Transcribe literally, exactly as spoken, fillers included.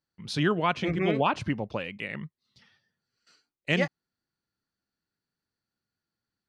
So you're watching mm-hmm. people watch people play a game. And yeah.